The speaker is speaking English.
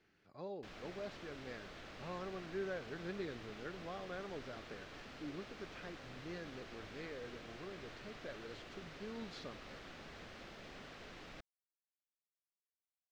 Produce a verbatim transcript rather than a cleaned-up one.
Oh, go west, young man. Oh, I don't want to do that. There's Indians and there's wild animals out there. We look at the type of men that were there that were willing to take that risk to build something.